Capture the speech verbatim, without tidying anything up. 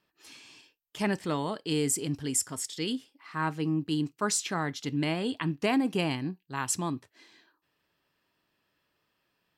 Kenneth Law is in police custody, having been first charged in May and then again last month.